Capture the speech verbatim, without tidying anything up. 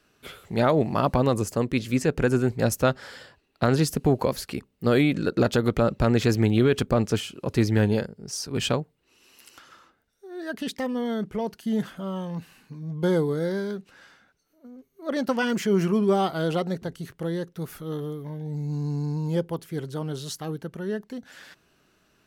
miał, ma pana zastąpić wiceprezydent miasta Andrzej Stypułkowski. No i dlaczego plany się zmieniły? Czy pan coś o tej zmianie słyszał? Jakieś tam plotki były. Orientowałem się u źródła, żadnych takich projektów nie potwierdzone zostały te projekty.